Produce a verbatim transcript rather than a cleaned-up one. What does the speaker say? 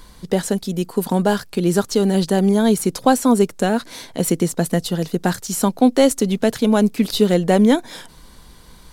Personne qui découvre embarque les Ortillonnages d'Amiens et ses trois cents hectares. Cet espace naturel fait partie sans conteste du patrimoine culturel d'Amiens.